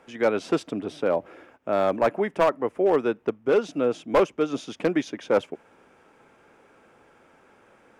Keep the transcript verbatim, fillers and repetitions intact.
You got a system to sell. Um, like we've talked before, that the business, most businesses can be successful.